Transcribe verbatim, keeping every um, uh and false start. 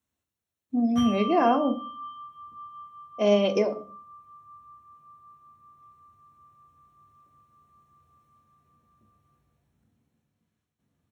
Hum, legal. É, eu,